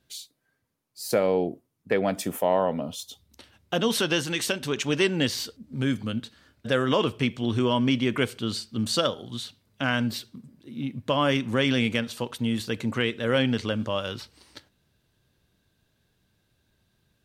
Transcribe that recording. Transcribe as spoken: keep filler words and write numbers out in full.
So they went too far almost. And also there's an extent to which within this movement, there are a lot of people who are media grifters themselves. And by railing against Fox News, they can create their own little empires.